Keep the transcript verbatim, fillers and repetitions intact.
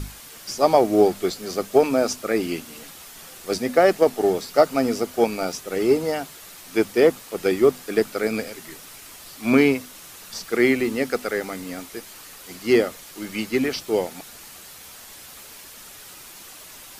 самовол, то есть незаконное строение. Возникает вопрос, как на незаконное строение ДТЭК подает электроэнергию. Мы вскрыли некоторые моменты, где увидели, что